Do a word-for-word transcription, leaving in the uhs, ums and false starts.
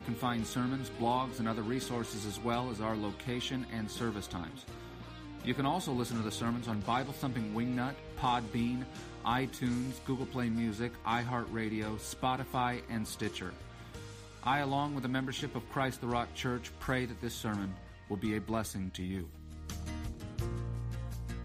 You can find sermons, blogs, and other resources as well as our location and service times. You can also listen to the sermons on Bible Thumping Wingnut, Podbean, iTunes, Google Play Music, iHeartRadio, Spotify, and Stitcher. I, along with the membership of Christ the Rock Church, pray that this sermon will be a blessing to you.